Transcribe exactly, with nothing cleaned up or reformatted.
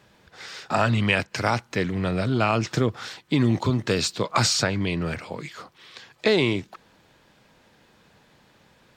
anime attratte l'una dall'altro in un contesto assai meno eroico. E